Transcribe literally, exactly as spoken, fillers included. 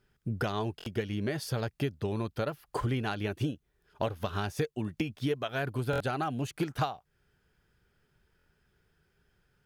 گاؤں کی گلی میں سڑک کے دونوں طرف کھلی نالیاں تھیں اور وہاں سے الٹی کیے بغیر گزر جانا مشکل تھا۔